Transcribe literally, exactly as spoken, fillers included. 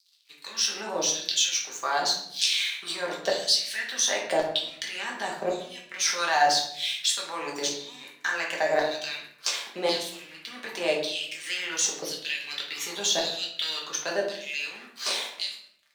Δικός σου λόγος αυτός ο Σκουφάς γιορτάζει φέτος εκατόν τριάντα χρόνια προσφοράς στον πολιτισμό αλλά και τα γράμματα. Με αφορμή την επαιτειακή εκδήλωση που θα πραγματοποιηθεί το Σάββατο εικοστή πέμπτη Απριλίου,